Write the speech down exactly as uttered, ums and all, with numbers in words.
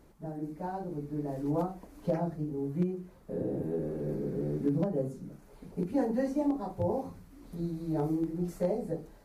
dans le cadre de la loi qui a rénové euh, le droit d'asile. Et puis un deuxième rapport qui, en deux mille seize,